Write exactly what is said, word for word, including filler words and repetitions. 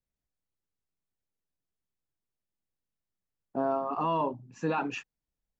اه آه، بس لا مش